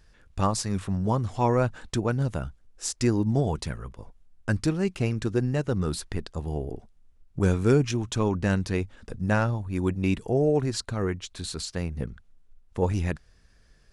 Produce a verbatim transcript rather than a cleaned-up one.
passing from one horror to another, still more terrible, until they came to the nethermost pit of all, where Virgil told Dante that now he would need all his courage to sustain him, for he had